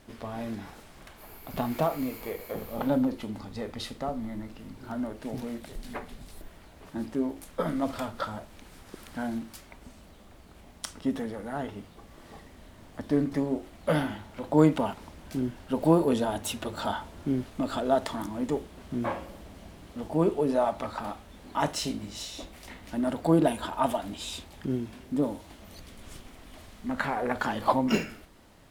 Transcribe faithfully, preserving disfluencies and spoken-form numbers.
Paina. Tam tak ni ke lam chum kha je pe suta ni na ki khano tu hoi tu ma kha kha kan kita jo lai atun tu rokoi pa rokoi oja thi pa kha ma kha la thang hoi tu rokoi oja pa kha athi ni ana rokoi lai kha avani do ma kha la khai khom